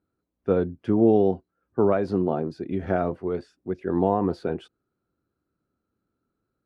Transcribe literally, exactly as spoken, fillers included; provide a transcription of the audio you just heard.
the dual horizon lines that you have with, with your mom, essentially.